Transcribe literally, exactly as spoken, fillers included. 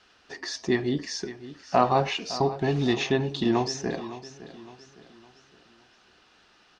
Dextérix arrache sans peine les chaînes qui l'enserrent.